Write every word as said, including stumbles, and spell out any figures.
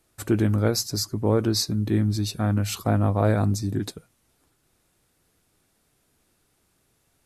den Rest des Gebäudes, in dem sich eine Schreinerei ansiedelte.